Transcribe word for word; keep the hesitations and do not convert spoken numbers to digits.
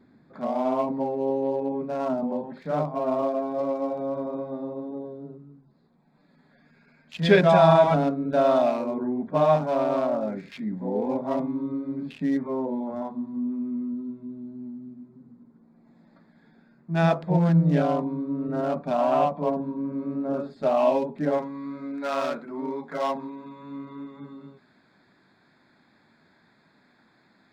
Kamo na mokshaha Chitananda rupaha Shivoham Shivoham Na punyam na papam na saukyam na dukam